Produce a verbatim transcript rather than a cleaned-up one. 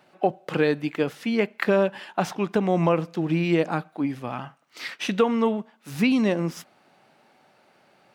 o predică, fie că ascultăm o mărturie a cuiva. Și Domnul vine în